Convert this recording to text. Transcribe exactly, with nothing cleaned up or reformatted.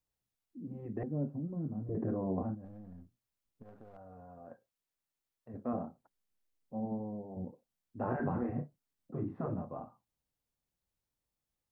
이 내가 정말 마음에 들어하는 여자애가 어 나를 마음에 또 있었나 봐.